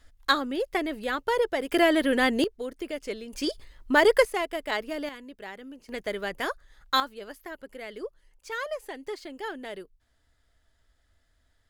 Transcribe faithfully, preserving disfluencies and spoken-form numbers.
ఆమె తన వ్యాపార పరికరాల రుణాన్ని పూర్తిగా చెల్లించి, మరొక శాఖ కార్యాలయాన్ని ప్రారంభించిన తరువాత ఆ వ్యవస్థాపకురాలు చాలా సంతోషంగా ఉన్నారు.